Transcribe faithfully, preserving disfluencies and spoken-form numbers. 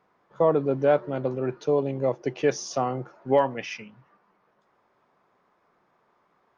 Recorded a death metal retooling of the Kiss song "War Machine".